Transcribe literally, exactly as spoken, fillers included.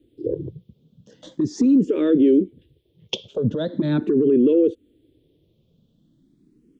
This seems to argue for direct map to really lowest